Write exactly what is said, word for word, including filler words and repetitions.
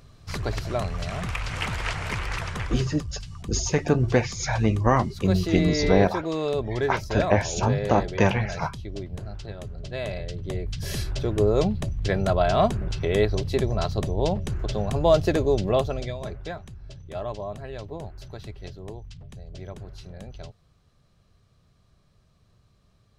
少し違うんや。Is it the second best-selling rum in Venezuela after El Santa Teresa? 키고 있는 상태였는데 이게 조금 그랬나봐요. 계속 찌르고 나서도 보통 한 번 찌르고 물러서는 경우가 있고요. 여러 번 하려고 스쿼시 계속 네, 밀어붙이는 경우.